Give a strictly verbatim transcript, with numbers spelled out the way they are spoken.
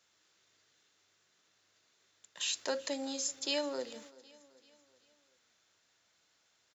что то не сделали